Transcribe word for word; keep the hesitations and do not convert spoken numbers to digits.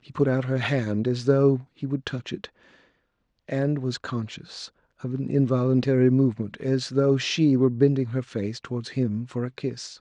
He put out her hand as though he would touch it, and was conscious of an involuntary movement, as though she were bending her face towards him for a kiss.